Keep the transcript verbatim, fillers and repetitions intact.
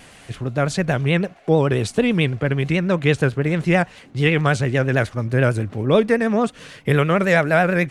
disfrutarse también por streaming, permitiendo que esta experiencia llegue más allá de las fronteras del pueblo. Hoy tenemos el honor de hablar